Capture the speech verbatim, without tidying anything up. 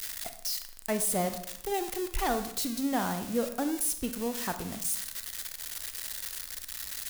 I said, that I am compelled to deny your unspeakable happiness.